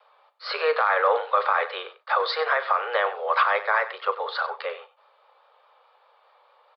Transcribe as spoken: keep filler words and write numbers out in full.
司機大佬，唔該快啲，頭先喺粉嶺和泰街跌咗部手機。